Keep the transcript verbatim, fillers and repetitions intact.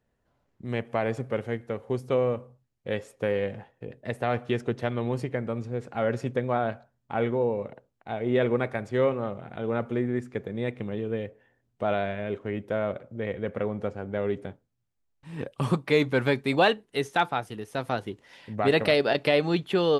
Me parece perfecto. Justo este eh, estaba aquí escuchando música, entonces a ver si tengo a- algo ahí, alguna canción o alguna playlist que tenía que me ayude para el jueguito de, de preguntas de ahorita. Ok, perfecto. Igual está fácil, está fácil. Va, Mira que que va. hay, que hay muchos.